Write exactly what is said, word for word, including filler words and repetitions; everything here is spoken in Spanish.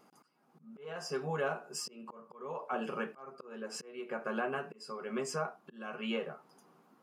Bea Segura se incorporó al reparto de la serie catalana de sobremesa "La Riera".